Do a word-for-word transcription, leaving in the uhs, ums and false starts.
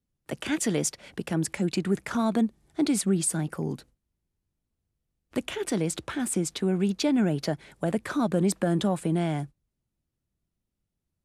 The catalyst becomes coated with carbon and is recycled. The catalyst passes to a regenerator where the carbon is burnt off in air.